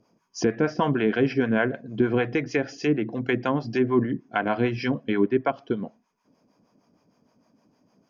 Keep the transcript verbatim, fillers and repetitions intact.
Cette assemblée régionale devrait exercer les compétences dévolues à la région et au département.